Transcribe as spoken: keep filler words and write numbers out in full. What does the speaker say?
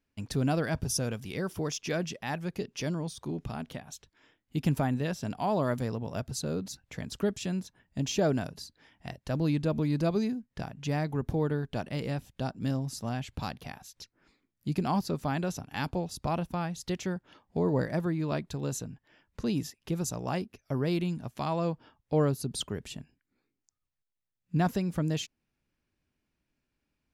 to another episode of the Air Force Judge Advocate General School Podcast. You can find this and all our available episodes, transcriptions, and show notes at w w w dot jag reporter dot a f dot mil slash podcasts. You can also find us on Apple, Spotify, Stitcher, or wherever you like to listen. Please give us a like, a rating, a follow, or a subscription. Nothing from this